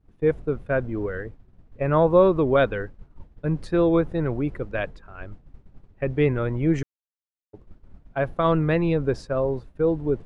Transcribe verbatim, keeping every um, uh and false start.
fifth of February, and although the weather, until within a week of that time, had been unusually cold, I found many of the cells filled with